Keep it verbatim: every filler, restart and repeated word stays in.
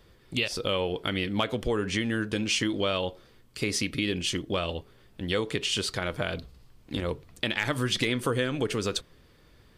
Yeah. So, I mean, Michael Porter Junior didn't shoot well. K C P didn't shoot well. And Jokic just kind of had, you know, an average game for him, which was a... T-